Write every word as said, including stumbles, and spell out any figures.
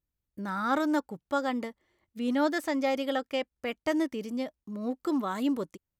നാറുന്ന കുപ്പ കണ്ട് വിനോദസഞ്ചാരികളൊക്കെ പെട്ടെന്ന് തിരിഞ്ഞ് മൂക്കും വായും പൊത്തി.